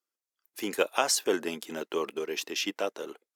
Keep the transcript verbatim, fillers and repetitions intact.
fiindcă astfel de închinători dorește și Tatăl.